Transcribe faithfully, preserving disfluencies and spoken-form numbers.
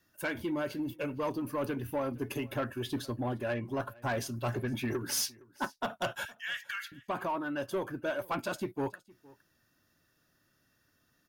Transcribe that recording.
Thank you, mate, and, and well done for identifying the key characteristics of my game: lack of pace and lack of endurance. Back on, and they're talking about a fantastic book.